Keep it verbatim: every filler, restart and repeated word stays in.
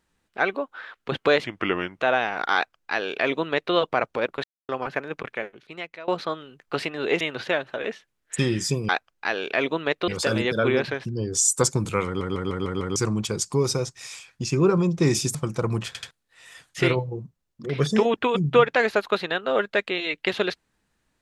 algo, pues puedes Simplemente. implementar a, a- al- algún método para poder cocinar lo más grande, porque al fin y al cabo son cocina, es industrial, ¿sabes? Sí, sí. A- al- algún método O está sea, medio curioso. literalmente Es, tienes- estás contra hacer muchas cosas y seguramente sí está a faltar mucho. sí. Pero, pues sí, ¿Tú, tú, tú ahorita que estás cocinando, ahorita qué, qué sueles?